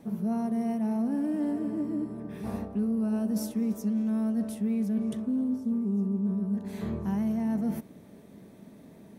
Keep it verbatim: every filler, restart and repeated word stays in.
far that I went. Blue are the streets and all the trees are too. I have a